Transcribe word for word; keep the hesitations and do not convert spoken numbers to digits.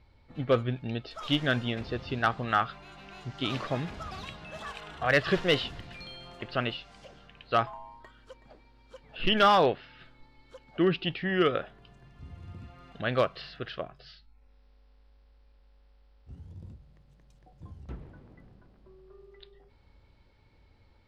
überwinden mit Gegnern, die uns jetzt hier nach und nach entgegenkommen. Aber der trifft mich. Gibt's doch nicht. So. Hinauf. Durch die Tür. Oh mein Gott, es wird schwarz.